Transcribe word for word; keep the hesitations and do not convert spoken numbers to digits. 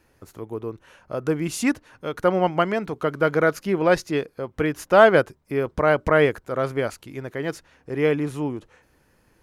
две тысячи девятнадцатого года он довисит к тому моменту, когда городские власти представят проект развязки и, наконец, реализуют.